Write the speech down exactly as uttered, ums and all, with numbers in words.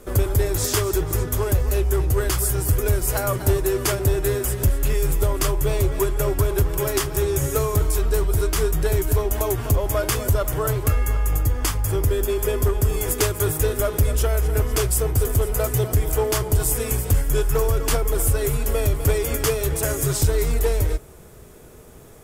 Reminisce, show the blueprint, ignorance is bliss. How did it come to this? Kids don't know bank with nowhere to play. Dear Lord, today was a good day for more. On my knees I pray. So many memories, never still I be trying to make something for nothing before I'm deceased. The Lord come and save me, baby, times are shady.